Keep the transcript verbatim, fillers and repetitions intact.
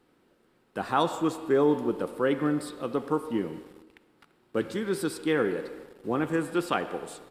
The house was filled with the fragrance of the perfume. But Judas Iscariot, one of his disciples,